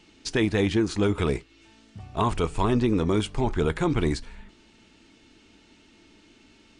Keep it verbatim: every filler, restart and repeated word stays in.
estate agents locally. After finding the most popular companies,